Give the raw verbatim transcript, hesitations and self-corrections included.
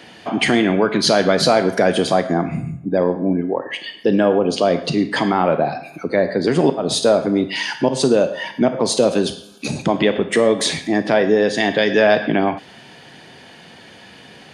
and train and working side by side with guys just like them that were wounded warriors that know what it's like to come out of that, okay? Because there's a lot of stuff. I mean, most of the medical stuff is pump you up with drugs, anti-this, anti-that, you know.